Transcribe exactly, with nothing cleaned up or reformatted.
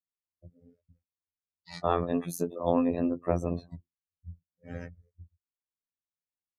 I'm interested only in the present.